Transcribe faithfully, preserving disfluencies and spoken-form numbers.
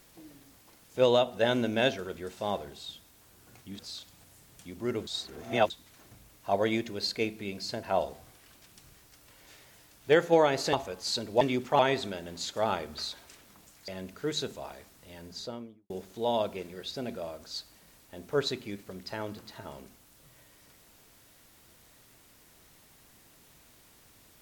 Fill up then the measure of your fathers. Youths, you brood of males, how are you to escape being sent hell? Therefore I send prophets, and one you prize men and scribes, and crucify, and some you will flog in your synagogues, and persecute from town to town.